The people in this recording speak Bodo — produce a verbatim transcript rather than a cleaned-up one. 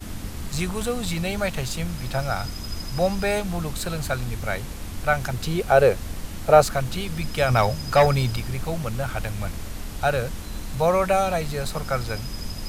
जिगुजौ जिनै मायथाइसिम बिथाङा बम्बे मुलुगसोलोंसालिनिफ्राय रांखान्थि आरो राजखान्थि बिगियानाव गावनि डिग्रीखौ मोननो हादोंमोन आरो बड़ौदा रायजो सरकारजों